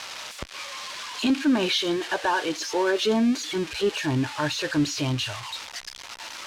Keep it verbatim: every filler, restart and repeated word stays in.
Information about its origins and patron are circumstantial.